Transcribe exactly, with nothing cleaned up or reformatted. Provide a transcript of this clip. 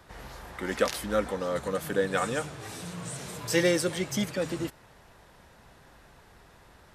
que les cartes finales qu'on a, qu'on a fait l'année dernière. C'est les objectifs qui ont été définis.